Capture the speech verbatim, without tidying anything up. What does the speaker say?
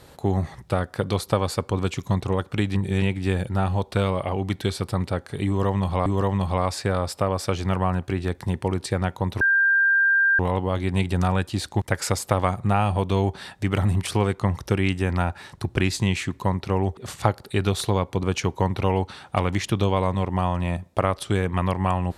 tak dostáva sa pod väčšiu kontrolu. Ak príde niekde na hotel a ubytuje sa tam, tak ju rovno, ju rovno hlásia a stáva sa, že normálne príde k nej polícia na kontrolu. Alebo ak je niekde na letisku, tak sa stáva náhodou vybraným človekom, ktorý ide na tú prísnejšiu kontrolu. Fakt je doslova pod väčšou kontrolou, ale vyštudovala normálne, pracuje, má normálnu